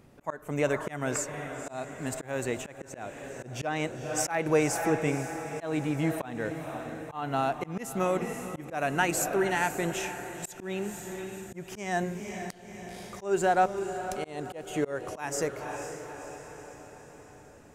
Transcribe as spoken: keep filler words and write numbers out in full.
apart from the other cameras, uh, Mister Jose, check this out. The giant sideways flipping L E D viewfinder. On, uh, in this mode, you've got a nice three and a half inch screen. You can close that up and get your classic